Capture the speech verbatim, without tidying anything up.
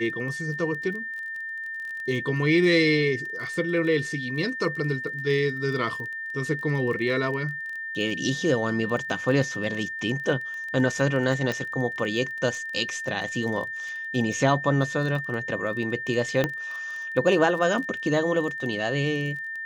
eh, ¿cómo se dice esta cuestión? Eh, como ir eh, a hacerle el seguimiento al plan del tra- de, de trabajo. Entonces, como aburrida la wea. Qué brígido, weón. Mi portafolio es súper distinto. A nosotros nos hacen hacer como proyectos extra, así como iniciados por nosotros con nuestra propia investigación. Lo cual igual bacán porque te da como la oportunidad de